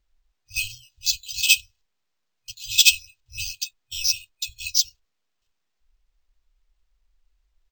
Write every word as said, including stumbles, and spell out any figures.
was a question. A question not easy to answer.